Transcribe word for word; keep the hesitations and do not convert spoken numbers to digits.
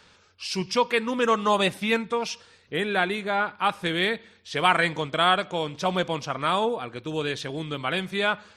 Su choque número novecientos en la Liga A C B se va a reencontrar con Jaume Ponsarnau, al que tuvo de segundo en Valencia.